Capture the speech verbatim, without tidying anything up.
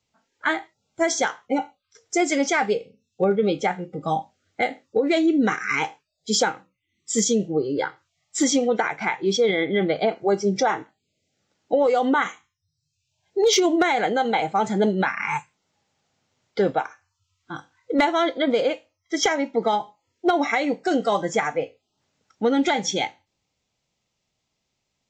按他想，哎呀，在这个价位，我认为价位不高，哎，我愿意买，就像次新股一样，次新股打开，有些人认为，哎，我已经赚了，我要卖，你只有卖了，那买方才能买，对吧？啊，买方认为，哎，这价位不高，那我还有更高的价位，我能赚钱。